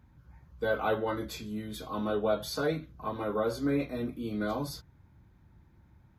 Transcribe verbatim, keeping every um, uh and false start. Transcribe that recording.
that I wanted to use on my website, on my resume, and emails.